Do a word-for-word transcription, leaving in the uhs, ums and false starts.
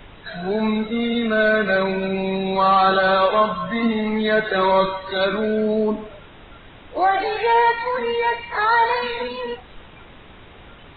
هم إيمانا وعلى ربهم يتوكلون وإذا تليت عليهم